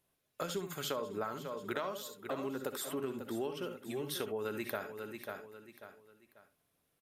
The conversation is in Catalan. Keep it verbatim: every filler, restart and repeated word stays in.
És un fesol blanc, gros, amb una textura untuosa i un sabor delicat.